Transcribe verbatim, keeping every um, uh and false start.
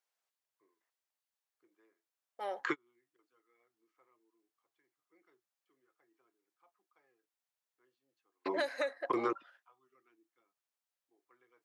어. 그 여자가 이 사람으로 갑자기 그러니까 좀 약간 이상하잖아요. 카프카의 변신처럼 어느 날 자고 일어나니까 뭐 벌레가